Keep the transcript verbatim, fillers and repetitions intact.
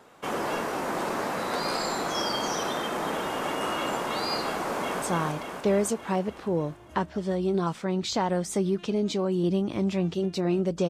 Outside, there is a private pool, a pavilion offering shadow so you can enjoy eating and drinking during the day.